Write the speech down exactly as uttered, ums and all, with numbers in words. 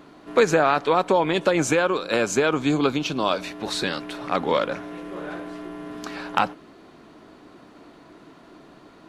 Pois é, atualmente está em zero vírgula vinte e nove por cento agora.